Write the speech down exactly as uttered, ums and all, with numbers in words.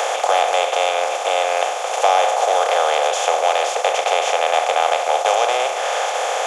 grant making in five core areas. So one is education and economic mobility,